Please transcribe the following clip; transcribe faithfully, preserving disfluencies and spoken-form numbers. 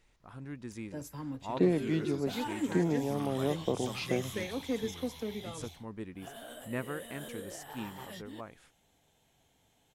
Ты обиделась, ты меня, моя хорошая.